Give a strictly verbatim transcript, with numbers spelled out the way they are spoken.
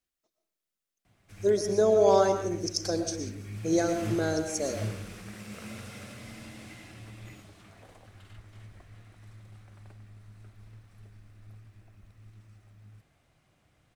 There's no wine in this country, the young man said.